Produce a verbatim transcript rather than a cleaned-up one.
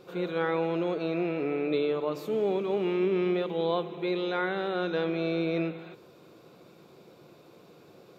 فرعون إني رسول من رب العالمين